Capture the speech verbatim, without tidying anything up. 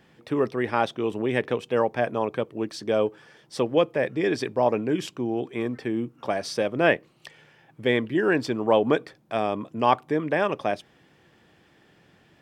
two or three high schools, and we had Coach Daryl Patton on a couple weeks ago. So what that did is it brought a new school into Class seven A. Van Buren's enrollment um, knocked them down a class.